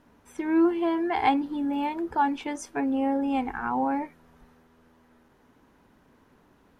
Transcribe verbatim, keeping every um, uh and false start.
through him and he lay unconscious for nearly an hour.